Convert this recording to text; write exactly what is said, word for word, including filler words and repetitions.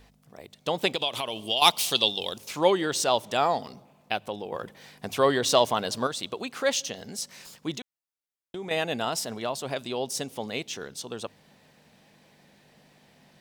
right? Don't think about how to walk for the Lord. Throw yourself down at the Lord and throw yourself on his mercy. But we Christians, we do have a new man in us, and we also have the old sinful nature. And so there's a